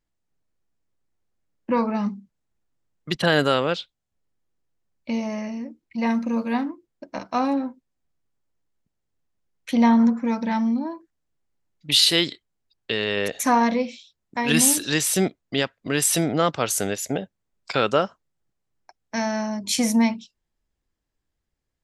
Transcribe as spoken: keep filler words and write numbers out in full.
Program. Bir tane daha var. Ee, plan program. Aa, planlı programlı. Bir şey e, Tarih. Ay res- ne? resim yap resim ne yaparsın resmi? Kağıda. Ee, çizmek.